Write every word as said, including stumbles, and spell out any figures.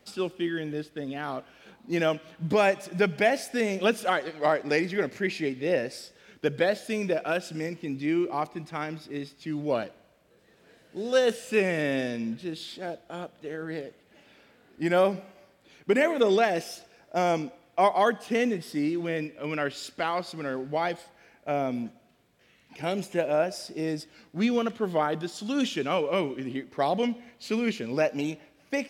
still figuring this thing out, you know. But the best thing, let's, all right, all right, ladies, you're going to appreciate this. The best thing that us men can do oftentimes is to what? Listen. Just shut up, Derek. You know? But nevertheless, um, our, our tendency when, when our spouse, when our wife um, comes to us is we want to provide the solution. Oh, oh, problem, solution. Let me fix